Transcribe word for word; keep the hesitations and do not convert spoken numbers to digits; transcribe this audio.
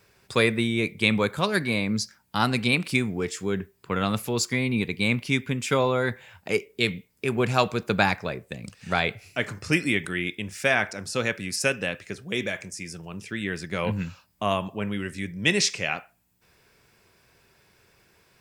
play the Game Boy Color games on the GameCube, which would put it on the full screen. You get a GameCube controller. It, it it would help with the backlight thing, right? I completely agree. In fact, I'm so happy you said that because way back in season one, three years ago, mm-hmm. um, when we reviewed Minish Cap,